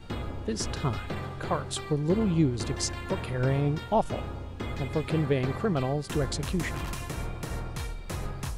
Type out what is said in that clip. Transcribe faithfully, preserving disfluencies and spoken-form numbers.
At this time, carts were little used except for carrying offal and for conveying criminals to execution.